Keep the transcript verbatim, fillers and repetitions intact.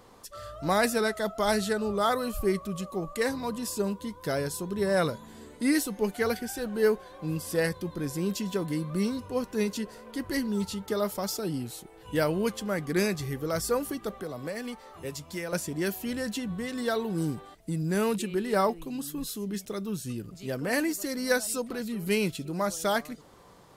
mas ela é capaz de anular o efeito de qualquer maldição que caia sobre ela. Isso porque ela recebeu um certo presente de alguém bem importante que permite que ela faça isso. E a última grande revelação feita pela Merlin é de que ela seria filha de Belialuin e não de Belial, como os fansubs traduziram. E a Merlin seria a sobrevivente do massacre